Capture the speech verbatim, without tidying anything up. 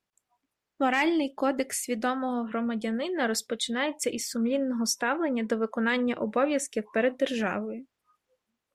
Моральний кодекс свідомого громадянина розпочинається із сумлінного ставлення до виконання обов'язків перед державою.